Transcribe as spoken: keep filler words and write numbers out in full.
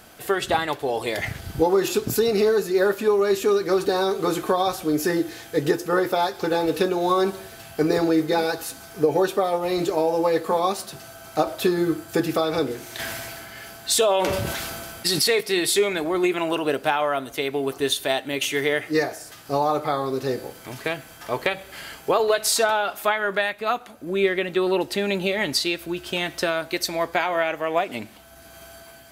First dyno pole here. What we're seeing here is the air-fuel ratio that goes down, goes across. We can see it gets very fat, clear down to ten to one. And then we've got the horsepower range all the way across up to fifty-five hundred. So, is it safe to assume that we're leaving a little bit of power on the table with this fat mixture here? Yes, a lot of power on the table. Okay, okay. Well, let's uh, fire her back up. We are going to do a little tuning here and see if we can't uh, get some more power out of our Lightning.